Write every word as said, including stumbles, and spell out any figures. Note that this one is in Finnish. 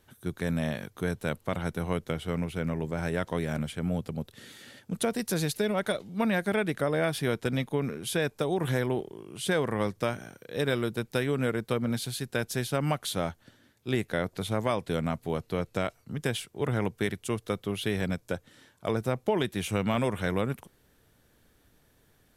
kykenee, kyetään parhaiten hoitaa. Se on usein ollut vähän jakojäännös ja muuta, mutta Mutta sä oot itse asiassa tehnyt aika, monia aika radikaaleja asioita, niin kuin se, että urheiluseuroilta edellytetään junioritoiminnassa sitä, että se ei saa maksaa liikaa, jotta saa valtionapua. Tuota, mites urheilupiirit suhtautuu siihen, että aletaan politisoimaan urheilua nyt?